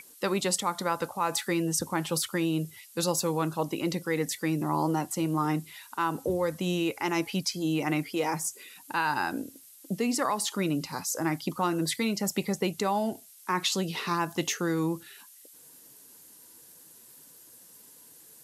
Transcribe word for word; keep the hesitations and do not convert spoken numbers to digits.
that we just talked about, the quad screen, the sequential screen. There's also one called the integrated screen. They're all in that same line. Um, or the N I P T, N I P S. Um, these are all screening tests. And I keep calling them screening tests because they don't actually have the true